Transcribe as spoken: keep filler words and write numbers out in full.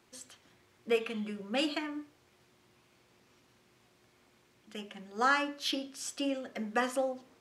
They can do mayhem. They can lie, cheat, steal, embezzle,